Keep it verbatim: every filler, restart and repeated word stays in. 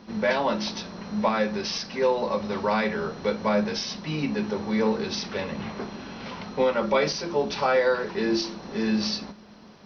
balanced by the skill of the rider, but by the speed that the wheel is spinning. When a bicycle tire is is